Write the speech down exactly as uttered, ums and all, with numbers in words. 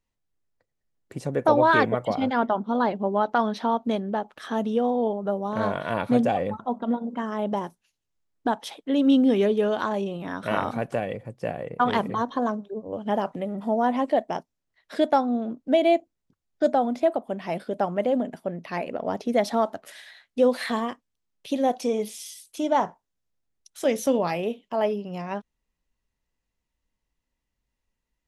พี่ชอบเล่น ต้อง power ว่าอาจ game จะไม่มากกว่าใช่แนวตองเท่าไหร่เพราะว่าตองชอบเน้นแบบคาร์ดิโอแบบว่าอ่าอ่าเข้าใจเน้นแบบว่าออกกำลังกายแบบแบบมีเหงื่อเยอะๆอะไรอย่างเงี้ยอ่าค่ะเข้าใจเข้าใจต้องเออแอบบ้าพลังอยู่ระดับหนึ่งเพราะว่าถ้าเกิดแบบคือตองไม่ได้คือตองเทียบกับคนไทยคือตองไม่ได้เหมือนคนไทยแบบว่าที่จะชอบแบบโยคะพิลาทิสที่แบบสวยๆอะไรอย่างเงี้ย